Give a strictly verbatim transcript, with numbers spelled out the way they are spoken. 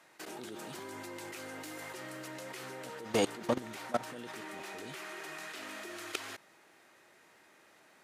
ಈ ರೀತಿ ಮತ್ತೆ ಬ್ಯಾಕ್ ಬಂದು ಬುಕ್ ಮಾರ್ಕ್ನಲ್ಲಿ ಕ್ಲಿಕ್ ಮಾಡ್ಕೊಳ್ಳಿ.